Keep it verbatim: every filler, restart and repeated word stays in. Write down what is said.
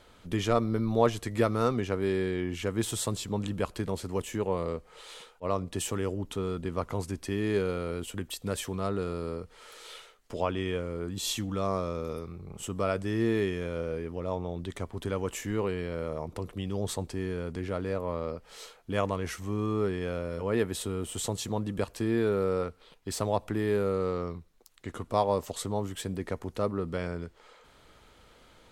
Déjà, même moi, j'étais gamin, mais j'avais, j'avais ce sentiment de liberté dans cette voiture. Euh, voilà, on était sur les routes euh, des vacances d'été, euh, sur les petites nationales, euh, pour aller euh, ici ou là euh, se balader. Et, euh, et voilà, on, on décapotait la voiture. Et euh, en tant que minot, on sentait euh, déjà l'air, euh, l'air dans les cheveux. Et euh, ouais, il y avait ce, ce sentiment de liberté. Euh, et ça me rappelait, euh, quelque part, forcément, vu que c'est une décapotable, ben...